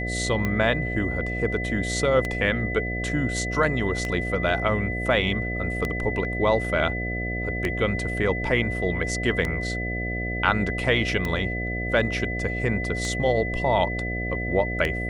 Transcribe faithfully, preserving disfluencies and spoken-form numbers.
Some men who had hitherto served him but too strenuously for their own fame and for the public welfare had begun to feel painful misgivings, and occasionally ventured to hint a small part of what they